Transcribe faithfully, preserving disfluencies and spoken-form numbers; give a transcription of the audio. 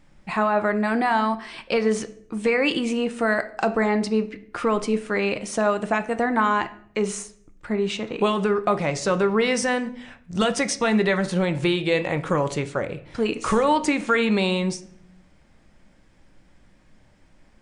However, no, no, it is very easy for a brand to be cruelty-free. So the fact that they're not is pretty shitty. Well, the okay, so the reason, let's explain the difference between vegan and cruelty-free. Please. Cruelty-free means